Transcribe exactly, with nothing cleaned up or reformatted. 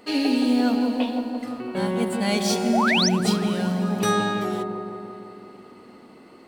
爱在心中。